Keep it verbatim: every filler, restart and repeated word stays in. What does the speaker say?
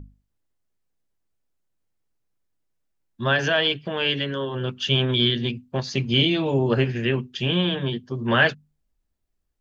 Mas aí com ele no, no time, ele conseguiu reviver o time e tudo mais.